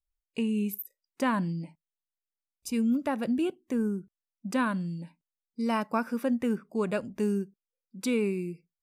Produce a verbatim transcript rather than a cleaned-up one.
is done. Chúng ta vẫn biết từ done là quá khứ phân tử của động từ do.